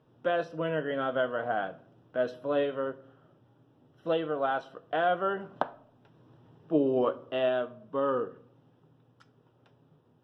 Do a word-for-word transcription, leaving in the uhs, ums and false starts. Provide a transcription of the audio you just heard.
Best wintergreen I've ever had. Best flavor. Flavor lasts forever. Forever.